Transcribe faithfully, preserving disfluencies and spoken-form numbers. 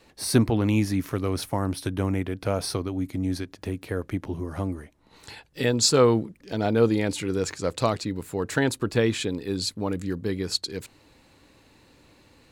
simple and easy for those farms to donate it to us so that we can use it to take care of people who are hungry. And so, and I know the answer to this because I've talked to you before, transportation is one of your biggest, if